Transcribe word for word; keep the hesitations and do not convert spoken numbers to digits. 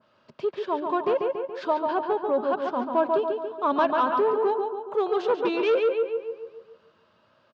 ঠিক সংকটের সম্ভাব্য প্রভাব সম্পর্কে আমার আতঙ্ক ক্রমশ বেড়ে